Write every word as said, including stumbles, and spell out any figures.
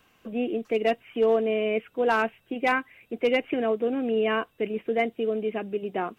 di integrazione scolastica, integrazione e autonomia per gli studenti con disabilità.